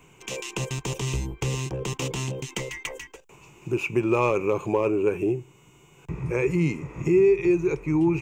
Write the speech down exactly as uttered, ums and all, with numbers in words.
Bismillah ar-Rahman ar-Rahim. Uh, E. A is accused